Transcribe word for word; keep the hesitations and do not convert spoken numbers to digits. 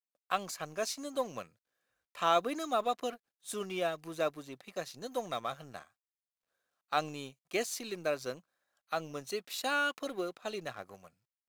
आं सानगासिनो दंमोन थाबैनो माबाफोर जुनिया बुजा-बुजि फैगासिनो दं नामा होन्ना। आंनि गेस सिलिन्डारजों आं मोनसे फिसा फोरबो फालिनो हागौमोन।